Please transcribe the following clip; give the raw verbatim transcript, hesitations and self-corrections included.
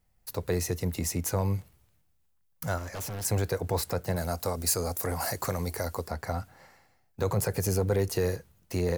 stopäťdesiat tisícom. A ja si myslím, že to je opodstatnené na to, aby sa zatvorila ekonomika ako taká. Dokonca, keď si zoberiete tie